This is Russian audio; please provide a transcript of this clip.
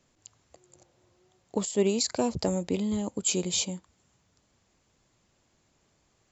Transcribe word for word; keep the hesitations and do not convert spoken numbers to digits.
уссурийское автомобильное училище